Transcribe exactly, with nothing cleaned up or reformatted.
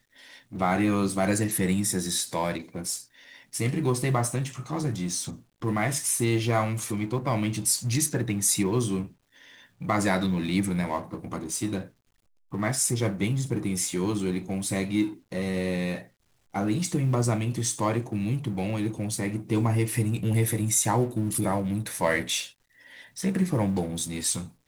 Vários, várias referências históricas. Sempre gostei bastante por causa disso. Por mais que seja um filme totalmente des- despretensioso, baseado no livro, né, O Auto da Compadecida, por mais que seja bem despretensioso, ele consegue, é, além de ter um embasamento histórico muito bom, ele consegue ter uma referen- um referencial cultural muito forte. Sempre foram bons nisso.